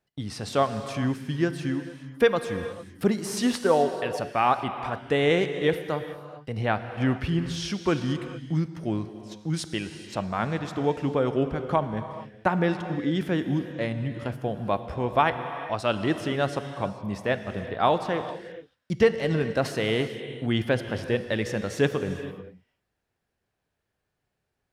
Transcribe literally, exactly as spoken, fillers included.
i sæsonen tyve fireogtyve femogtyve. Fordi sidste år, altså bare et par dage efter den her European Super League udbrududspil, som mange af de store klubber i Europa kom med, der meldte UEFA ud, at en ny reform var på vej, og så lidt senere så kom den i stand, og den blev aftalt. I den anledning, der sagde UEFA's præsident Alexander Čeferin: